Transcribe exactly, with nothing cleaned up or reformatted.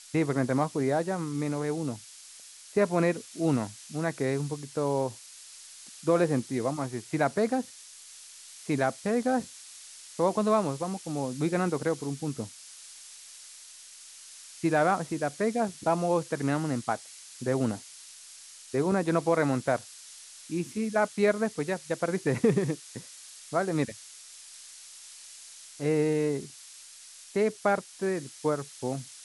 Sí, porque entre más oscuridad haya, menos ve uno. Te voy a poner uno, una que es un poquito doble sentido. Vamos a decir, si la pegas, si la pegas, ¿luego cuándo vamos? Vamos como, voy ganando creo por un punto. Si la, va- si la pegas, vamos, terminamos un empate, de una. De una yo no puedo remontar. Y si la pierdes, pues ya, ya perdiste. Vale, mire. eh, ¿qué parte del cuerpo